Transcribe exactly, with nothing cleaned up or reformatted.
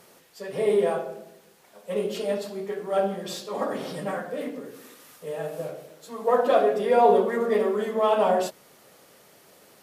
said, hey, uh, any chance we could run your story in our paper? And uh, so we worked out a deal that we were going to rerun our